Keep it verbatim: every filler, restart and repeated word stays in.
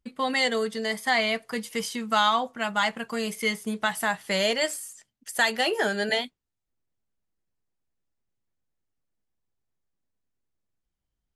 Pomerode nessa época de festival, pra vai pra conhecer assim, passar férias, sai ganhando, né?